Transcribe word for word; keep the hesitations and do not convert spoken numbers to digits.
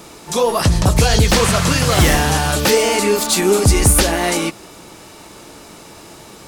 Гова, а про него забыла. Я верю в чудеса и